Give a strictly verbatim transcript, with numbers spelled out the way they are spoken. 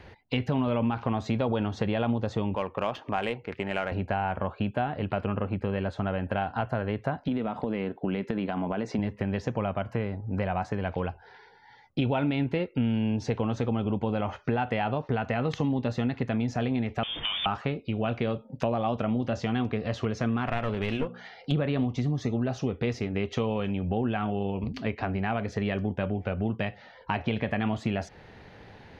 Este es uno de los más conocidos, bueno, sería la mutación Gold Cross, ¿vale? Que tiene la orejita rojita, el patrón rojito de la zona ventral hasta la derecha y debajo del culete, digamos, ¿vale? Sin extenderse por la parte de la base de la cola. Igualmente, mmm, se conoce como el grupo de los plateados. Plateados son mutaciones que también salen en estado salvaje, igual que todas las otras mutaciones, aunque suele ser más raro de verlo, y varía muchísimo según la subespecie. De hecho, el New Bowland o escandinava, que sería el Vulpes, Vulpes, Vulpes, aquí el que tenemos sí las